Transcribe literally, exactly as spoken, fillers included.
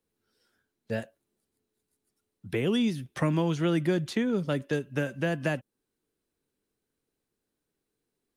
that Bayley's promo was really good too. Like the the that that